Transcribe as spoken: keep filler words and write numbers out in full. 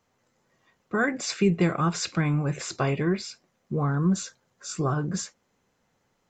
Birds feed their offspring with spiders, worms, slugs.